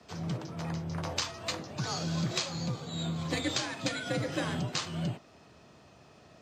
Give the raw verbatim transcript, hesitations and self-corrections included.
Take your time, Kenny, take your time.